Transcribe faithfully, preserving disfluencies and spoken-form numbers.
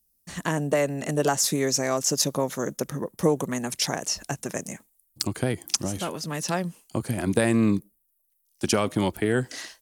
And then in the last few years, I also took over the pro- programming of Tread at the venue. Okay, right. So that was my time. Okay, and then the job came up here?